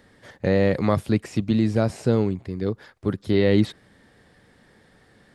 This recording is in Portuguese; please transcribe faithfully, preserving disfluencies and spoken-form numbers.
é, uma flexibilização, entendeu? Porque é isso